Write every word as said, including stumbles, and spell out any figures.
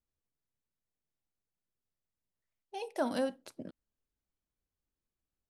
Então, eu